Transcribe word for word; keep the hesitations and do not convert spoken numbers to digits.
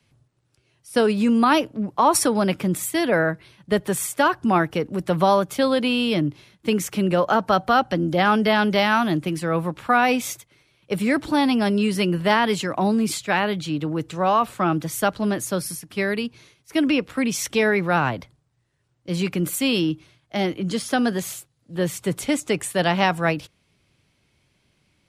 So you might also want to consider that the stock market, with the volatility and things can go up, up, up and down, down, down, and things are overpriced. If you're planning on using that as your only strategy to withdraw from, to supplement Social Security, it's going to be a pretty scary ride, as you can see. And just some of the, the statistics that I have right here.